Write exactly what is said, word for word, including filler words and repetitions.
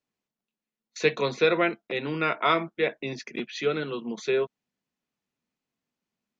Se conservan en una amplia inscripción en los museos.